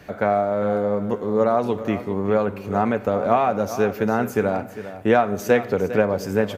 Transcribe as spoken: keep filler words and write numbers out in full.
Razlog tih velikih nameta, a da se financira javni sektor, treba se iz nečeg